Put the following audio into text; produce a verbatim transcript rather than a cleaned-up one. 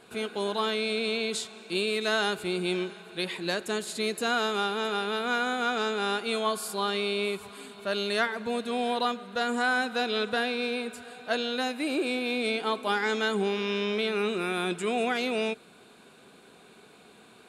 في قريش إيلافهم رحلة الشتاء والصيف فليعبدوا رب هذا البيت الذي أطعمهم من جوع